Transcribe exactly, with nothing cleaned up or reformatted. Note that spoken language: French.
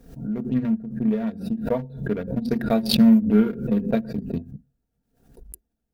L'opinion populaire est si forte que la consécration de est acceptée.